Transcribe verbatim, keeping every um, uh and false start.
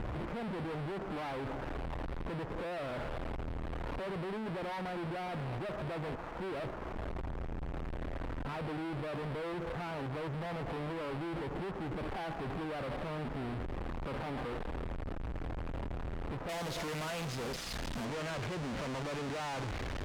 tempted in this life to despair, or to believe that Almighty God just doesn't see us. I believe that in those times, those moments when we are weakest, this is the passage we ought to turn to for comfort. The psalmist reminds us that we're not hidden from the living God.